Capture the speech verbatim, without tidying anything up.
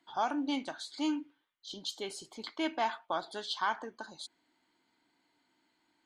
хоорондын зохицлын шинжтэй сэтгэлтэй байх болзол шаардагдах ёстой.